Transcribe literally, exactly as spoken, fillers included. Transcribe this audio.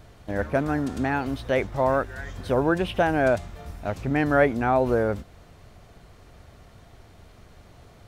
They're Cumberland Mountain State Park. So we're just kind of uh, commemorating all the